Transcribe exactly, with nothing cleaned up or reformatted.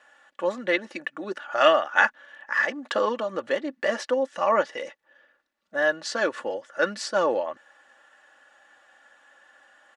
It wasn't anything to do with her. I'm told on the very best authority. And so forth, and so on.